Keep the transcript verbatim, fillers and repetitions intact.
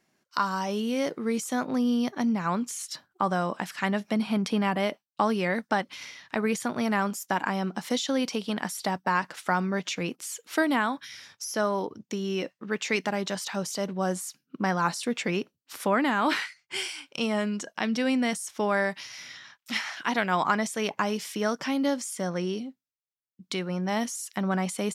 I recently announced, although I've kind of been hinting at it all year, but I recently announced that I am officially taking a step back from retreats for now. So the retreat that I just hosted was my last retreat for now. And I'm doing this for, I don't know, honestly, I feel kind of silly doing this. And when I say